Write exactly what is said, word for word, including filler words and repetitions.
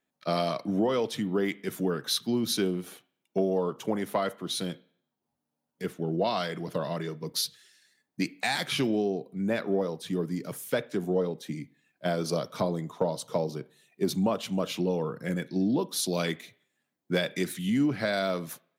uh, royalty rate if we're exclusive, or twenty-five percent if we're wide with our audiobooks. The actual net royalty, or the effective royalty, as uh, Colleen Cross calls it, is much, much lower. And it looks like that if you have